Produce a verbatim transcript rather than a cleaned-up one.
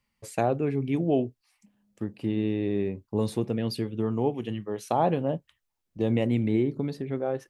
Passado eu joguei o WoW, porque lançou também um servidor novo de aniversário, né? Daí eu me animei e comecei a jogar esse